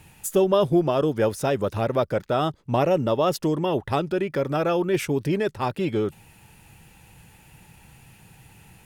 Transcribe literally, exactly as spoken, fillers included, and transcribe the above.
વાસ્તવમાં, હું મારો વ્યવસાય વધારવા કરતાં મારા નવા સ્ટોરમાં ઉઠાંતરી કરનારાઓને શોધીને થાકી ગયો છું.